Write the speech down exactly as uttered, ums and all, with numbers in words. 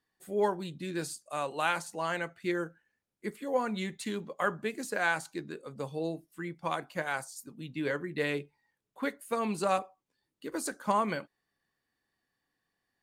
before we do this uh, last lineup here, if you're on YouTube, our biggest ask of the, of the whole free podcasts that we do every day, quick thumbs up, give us a comment.